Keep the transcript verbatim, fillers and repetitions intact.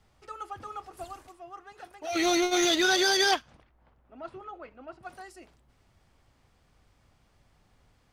Falta uno, falta uno, por favor, por favor, vengan, vengan. Uy, uy, uy, ayuda, ayuda, ayuda. Nomás uno, güey, nomás falta ese.